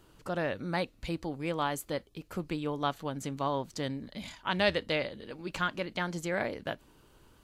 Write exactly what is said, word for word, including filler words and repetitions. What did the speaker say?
You've got to make people realise that it could be your loved ones involved. And I know that we can't get it down to zero. That